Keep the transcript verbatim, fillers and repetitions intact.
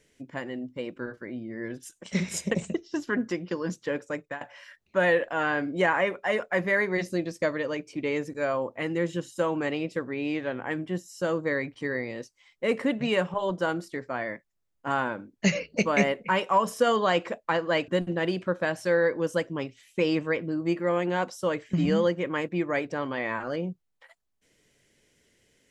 pen and paper for years. It's, it's just ridiculous jokes like that. But um, yeah, I, I I very recently discovered it like two days ago, and there's just so many to read, and I'm just so very curious. It could be a whole dumpster fire. Um, but I also like I like The Nutty Professor was like my favorite movie growing up, so I feel mm-hmm. like it might be right down my alley.